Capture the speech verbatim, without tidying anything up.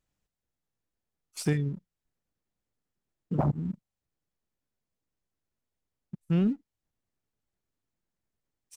Sí. Ujú. Ujú.